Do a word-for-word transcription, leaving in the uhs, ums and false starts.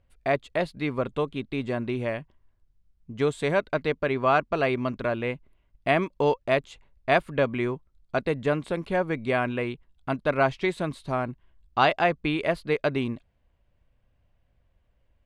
H S ਦੀ ਵਰਤੋਂ ਕੀਤੀ ਜਾਂਦੀ ਹੈ, ਜੋ ਸਿਹਤ ਅਤੇ ਪਰਿਵਾਰ ਭਲਾਈ ਮੰਤਰਾਲੇ M O H F W ਅਤੇ ਜਨਸੰਖਿਆ ਵਿਗਿਆਨ ਲਈ ਅੰਤਰਰਾਸ਼ਟਰੀ ਸੰਸਥਾਨ ਆਈ ਆਈ ਪੀ ਐੱਸ ਦੇ ਅਧੀਨ